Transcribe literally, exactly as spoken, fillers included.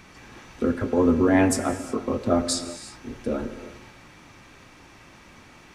There are a couple other brands. I prefer Botox. It, uh,